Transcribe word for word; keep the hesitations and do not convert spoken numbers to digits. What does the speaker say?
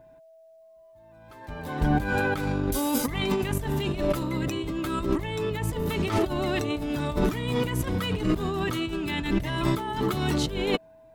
Oh, bring us a figgy pudding, oh, bring us a figgy pudding, oh, bring us a figgy pudding and a cup of good cheese.